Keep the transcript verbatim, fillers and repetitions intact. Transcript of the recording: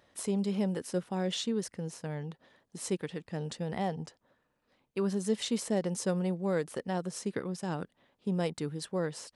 It seemed to him that so far as she was concerned, the secret had come to an end. It was as if she said in so many words that now the secret was out, he might do his worst.